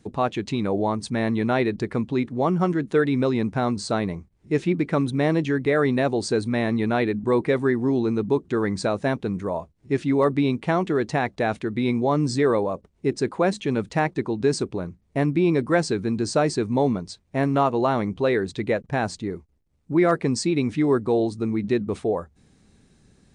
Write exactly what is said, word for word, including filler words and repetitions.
Pochettino wants Man United to complete one hundred thirty million pounds signing if he becomes manager. Gary Neville says Man United broke every rule in the book during Southampton draw. If you are being counter-attacked after being one zero up, it's a question of tactical discipline and being aggressive in decisive moments and not allowing players to get past you. We are conceding fewer goals than we did before.